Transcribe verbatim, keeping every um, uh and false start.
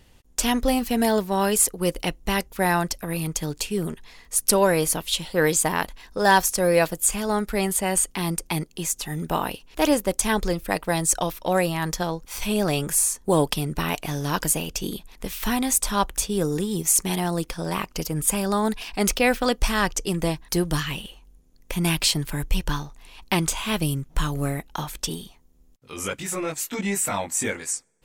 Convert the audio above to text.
Template female voice with a background oriental tune, stories of Scheherazade, love story of a Ceylon princess and an Eastern boy. That is the Template fragrance of oriental feelings, woken by a Lhagozay tea, the finest top tea leaves manually collected in Ceylon and carefully packed in the Dubai. Connection for people and having power of tea. Записано в студии Sound Service.